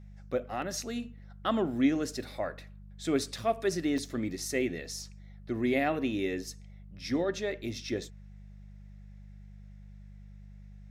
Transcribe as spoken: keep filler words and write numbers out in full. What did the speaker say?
But honestly, I'm a realist at heart. So as tough as it is for me to say this, the reality is Georgia is just